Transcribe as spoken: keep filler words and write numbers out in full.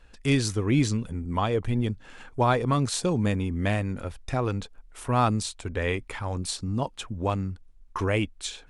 is the reason, in my opinion, why among so many men of talent, France today counts not one great